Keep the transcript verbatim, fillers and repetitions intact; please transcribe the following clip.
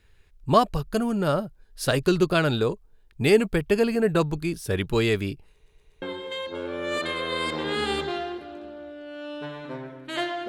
మా పక్కన ఉన్న సైకిల్ దుకాణంలో నేను పెట్టగలిగిన డబ్బుకి సరిపోయేవి,